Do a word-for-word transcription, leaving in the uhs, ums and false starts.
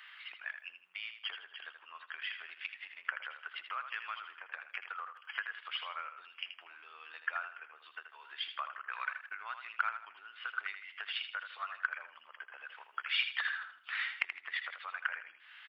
Din cele ce le cunosc eu și verific zilnic această situație, majoritatea anchetelor se desfășoară în timpul legal prevăzut de douăzeci și patru de ore. Luați în calcul însă că există și persoane care au număr de telefon greșit. Există și persoane care din